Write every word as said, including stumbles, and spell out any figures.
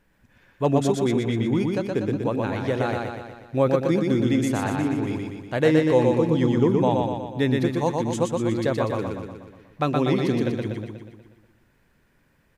và một số huyện miền núi các tỉnh Quảng Ngãi, Gia Lai. Ngoài các tuyến đường liên xã liên huyện, tại đây còn có nhiều lối mòn nên rất khó kiểm soát người ra vào rừng. Ban quản lý rừng đặc dụng